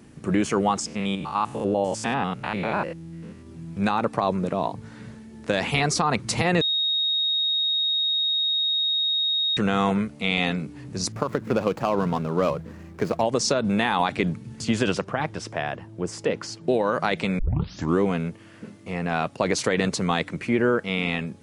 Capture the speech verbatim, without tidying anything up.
The producer wants any off-the-wall sound, I got it. Not a problem at all. The Hansonic ten is metronome, and this is perfect for the hotel room on the road, because all of a sudden now I could use it as a practice pad with sticks, or I can through and and uh, plug it straight into my computer and